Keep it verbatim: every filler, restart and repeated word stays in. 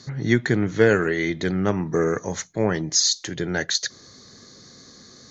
You can vary the number of points to the next